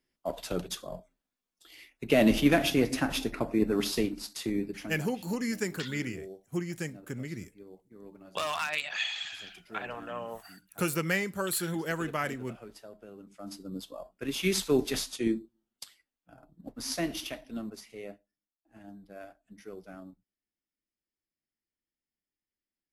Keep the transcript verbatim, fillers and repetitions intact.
October twelfth. Again, if you've actually attached a copy of the receipts to the transaction. And who who do you think could mediate? Who do you think could mediate? Your, your organization. Well, I I don't know. Because the main person who everybody would hotel bill in front of them as well. But it's useful just to um, sense check the numbers here and uh, and drill down.